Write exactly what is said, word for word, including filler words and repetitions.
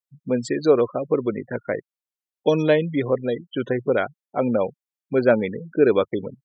मोनसे जर'खा फोरबोनि थाखाय अनलाइन बिहरनाय जुथाइफोरा आंनाव मोजाङैनो गोरोबाखैमोन।